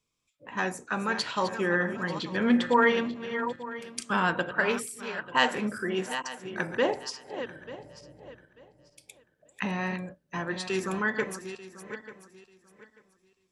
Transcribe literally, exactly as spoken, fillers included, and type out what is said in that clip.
has a much healthier range of inventory. Uh, the price has increased a bit, and average days on market